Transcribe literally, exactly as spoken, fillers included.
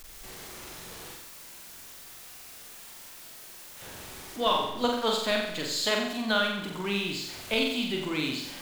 Wow, look at those temperatures, seventy-nine degrees, eighty degrees.